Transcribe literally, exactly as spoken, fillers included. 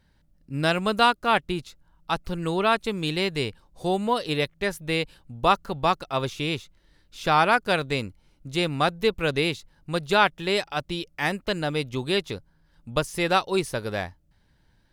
नर्मदा घाटी च हथनोरा च मिले दे होमो इरेक्टस दे बक्ख-बक्ख अवशेश शारा करदे न जे मध्य प्रदेश मझाटले अतिऐंत नमें जुगै च बस्से दा होई सकदा ऐ।